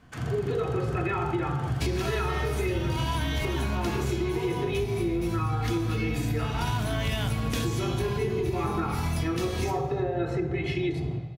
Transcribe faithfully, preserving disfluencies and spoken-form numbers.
Appunto da questa gabbia che non è altro che sono tutti dei vetri e una griglia. Sostanzialmente guarda, è uno spot semplicissimo.